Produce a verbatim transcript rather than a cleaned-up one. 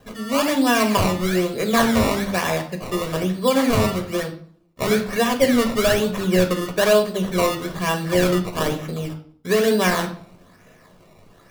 running around my room, in my mom's after school, and he's running over the room, and he's dragging this lady with him, he's got hold of his clothes in his hand really tight, and he's running around.